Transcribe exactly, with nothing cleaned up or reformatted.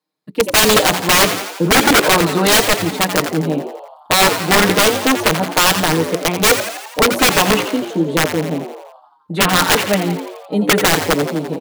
پاکستانی افواج روبل اور زویا کا پیچھا کرتی ہیں اور گولڈ بیلٹ کو سرحد پار لانے سے پہلے ان سے بمشکل چھوٹ جاتے ہیں، جہاں اشونی انتظار کر رہی ہے۔